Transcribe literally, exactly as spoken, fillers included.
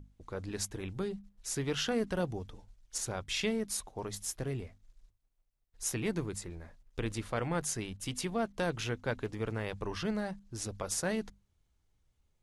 для стрельбы совершает работу, сообщает скорость стреле. Следовательно, при деформации тетива так же, как и дверная пружина, запасает